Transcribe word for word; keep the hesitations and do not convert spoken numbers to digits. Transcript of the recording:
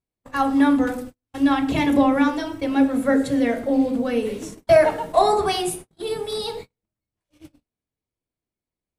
outnumber a non-cannibal around them, they might revert to their old ways. Their old ways? You mean